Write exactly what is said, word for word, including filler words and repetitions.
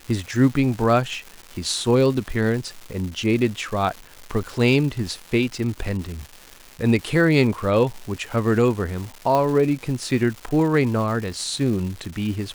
His drooping brush, his soiled appearance, and jaded trot proclaimed his fate impending, and the carrion crow, which hovered over him, already considered poor Reynard as soon to be his